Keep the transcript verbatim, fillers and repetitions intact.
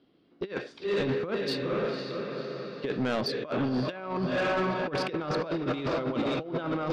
If input, get mouse button down. Of course, get mouse button would be if I want to hold down the mouse